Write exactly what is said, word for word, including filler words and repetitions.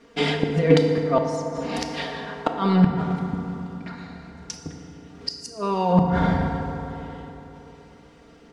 They're the girls. Um, so